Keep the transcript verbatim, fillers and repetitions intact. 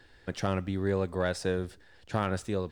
trying to be real aggressive, trying to steal the